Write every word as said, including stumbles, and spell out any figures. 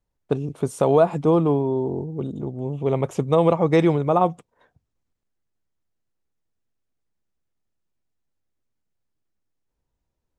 في, ال- في السواح دول و... وال- و... ولما كسبناهم راحوا جريوا من الملعب.